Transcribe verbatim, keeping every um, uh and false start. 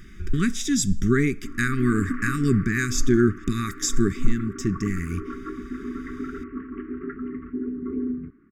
Let's just break our alabaster box for him today